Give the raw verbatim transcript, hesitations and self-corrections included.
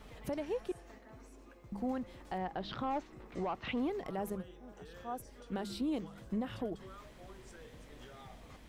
فلهيك يكون أشخاص واضحين، لازم يكون أشخاص ماشيين نحو